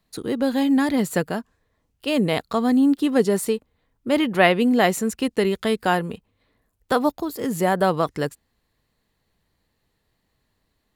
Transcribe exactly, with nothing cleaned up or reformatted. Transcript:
سوئے بغیر نہ رہ سکا کہ نئے قوانین کی وجہ سے میرے ڈرائیونگ لائسنس کے طریقہ کار میں توقع سے زیادہ وقت لگ